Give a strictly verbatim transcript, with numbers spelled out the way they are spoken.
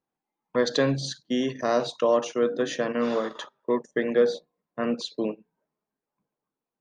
Western ski has torch with the Shannon White, crooked fingers and spoon.